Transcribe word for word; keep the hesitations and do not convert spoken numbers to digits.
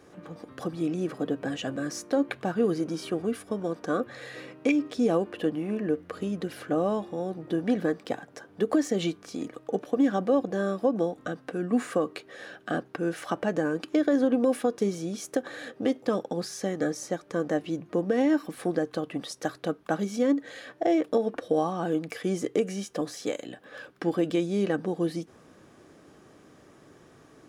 premier livre de Benjamin Stock, paru aux éditions Rue Fromentin et qui a obtenu le prix de Flore en deux mille vingt-quatre. De quoi s'agit-il? Au premier abord d'un roman un peu loufoque, un peu frappadingue et résolument fantaisiste, mettant en scène un certain David Baumer, fondateur d'une start-up parisienne et en proie à une crise existentielle. Pour égayer la morosité